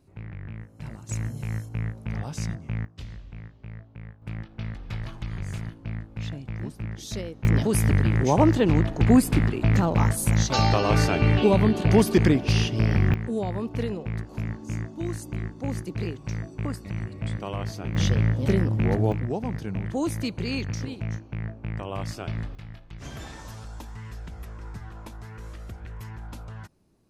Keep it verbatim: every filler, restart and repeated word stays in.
Talasanie. Talasanie. Šetnja. Pusti priču. U ovom trenutku pusti priču. Talas. Talasanje. U ovom trenutku. Pusti priču. U ovom trenutku. Pusti. Pusti priču. Pusti priču. Talasanje. Šetnja. Trenutku. U ovom, u ovom trenutku. Pusti priču. Talasanje.